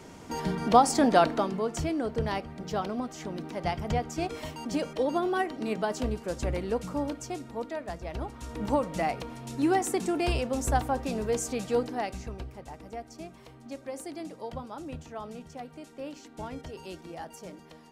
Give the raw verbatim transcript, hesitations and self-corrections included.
Boston dot com বলছে, নতুন এক জনমত সমীক্ষায় দেখা যাচ্ছে যে ওবামার নির্বাচনী প্রচারের লক্ষ্য হচ্ছে ভোটাররা যেন ভোট দেয়। ইউএসএ টুডে এবং সাফাক ইউনিভার্সিটির যৌথ এক সমীক্ষায় দেখা যাচ্ছে যে প্রেসিডেন্ট ওবামা মিট রমনির চাইতে তেইশ পয়েন্টে এগিয়ে আছেন।